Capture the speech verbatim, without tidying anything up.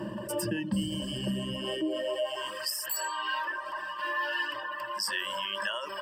تو نیست زینب